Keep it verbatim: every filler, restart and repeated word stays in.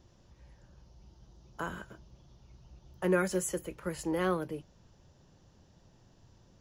uh, a narcissistic personality